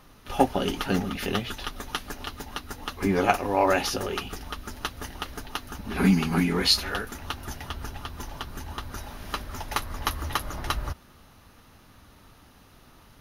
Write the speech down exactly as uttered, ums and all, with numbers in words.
Pop I E, tell me when you finished. Either that or R S I E. What do you mean, where your wrist hurt?